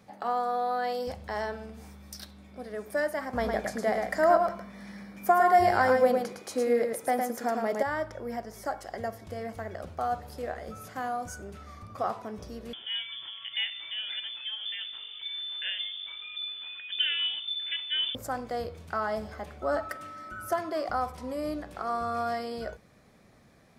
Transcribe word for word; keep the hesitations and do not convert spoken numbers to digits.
I, um, what did I do? Thursday I had my induction day at Co-op. Friday I went to spend some time with my dad. We had a, such a lovely day. We had like a little barbecue at his house and caught up on T V. Sunday I had work. Sunday afternoon I